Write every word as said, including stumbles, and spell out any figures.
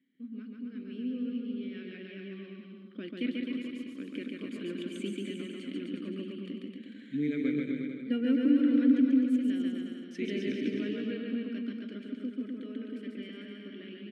Más con amigos y hablaríamos cualquier cosa, cualquier cosa, lo que hiciste, lo que comiste. Muy de acuerdo. Lo veo como romántico por ese lado, sí, pero sí, igual lo veo como catastrófico por todo lo que se ha creado por la